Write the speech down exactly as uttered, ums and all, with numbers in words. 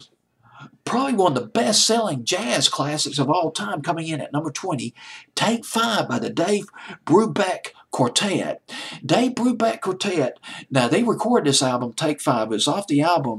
Probably one of the best-selling jazz classics of all time, coming in at number twenty, Take Five by the Dave Brubeck Quartet. Dave Brubeck Quartet, now they recorded this album, Take Five. It was off the album